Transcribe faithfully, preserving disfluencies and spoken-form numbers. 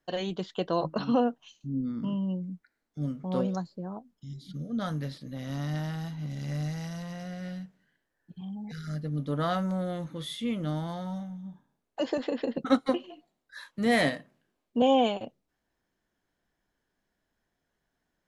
たらいいですけど、うん。ううん。ん、本当。思いますよ。えーそうなんですね。へえ。ね。 いやーでもドラえもん欲しいなー。ねえ。ねえ。